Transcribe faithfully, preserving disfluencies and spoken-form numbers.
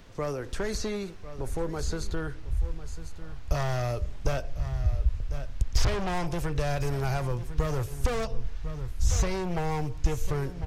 brother Tracy, before my sister. Uh, that uh, that same mom, different dad, and then I have a brother Philip, same mom, different